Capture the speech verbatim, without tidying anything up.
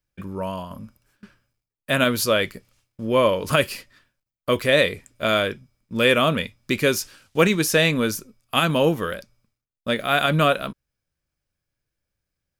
wrong. And I was like, whoa, like, okay, uh, lay it on me. Because what he was saying was, I'm over it. Like, I, I'm not... I'm,